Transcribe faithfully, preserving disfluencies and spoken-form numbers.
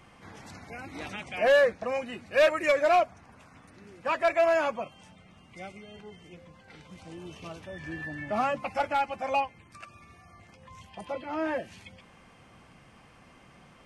यहाँ प्रमुख जी ए वीडियो इधर आप क्या कर गए यहाँ पर? क्या कहाँ है पत्थर? कहाँ है पत्थर? लाओ पत्थर कहाँ है?